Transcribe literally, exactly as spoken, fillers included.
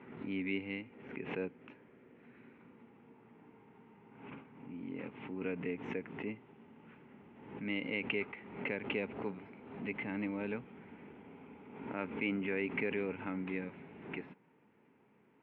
ये भी है इसके साथ, ये पूरा देख सकते। मैं एक एक करके आपको दिखाने वाला हूँ, आप भी इंजॉय करें और हम भी आपके साथ।